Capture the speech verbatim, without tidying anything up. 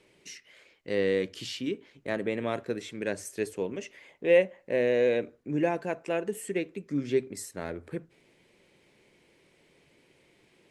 e, kişiyi. Yani benim arkadaşım biraz stres olmuş ve e, mülakatlarda sürekli gülecekmişsin abi. Hep